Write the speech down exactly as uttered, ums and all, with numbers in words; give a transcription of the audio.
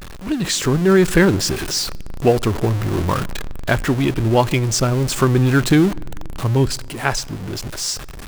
"What an extraordinary affair this is," Walter Hornby remarked, after we had been walking in silence for a minute or two. "A most ghastly business.